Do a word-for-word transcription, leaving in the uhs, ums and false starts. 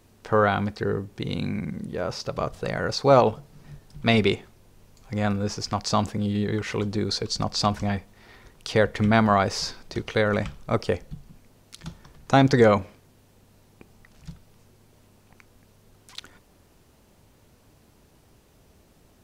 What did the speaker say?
parameter being just about there as well. Maybe. Again, this is not something you usually do, so it's not something I care to memorize too clearly. Okay. Time to go.